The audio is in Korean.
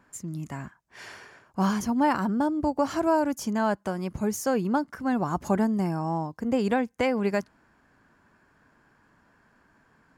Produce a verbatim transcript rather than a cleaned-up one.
맞습니다. 와, 정말 앞만 보고 하루하루 지나왔더니 벌써 이만큼을 와 버렸네요. 근데 이럴 때 우리가